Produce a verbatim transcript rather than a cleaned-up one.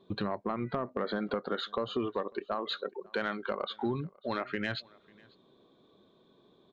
L'última planta presenta tres cossos verticals que contenen cadascun una finestra.